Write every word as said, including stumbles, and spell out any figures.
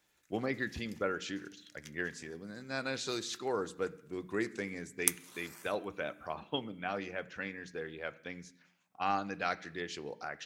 will make your team better shooters. I can guarantee that. And not necessarily scorers, but the great thing is they they've dealt with that problem, and now you have trainers there. You have things on the Doctor Dish that will actually